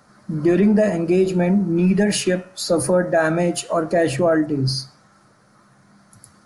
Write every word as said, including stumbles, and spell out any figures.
During the engagement, neither ship suffered damage or casualties.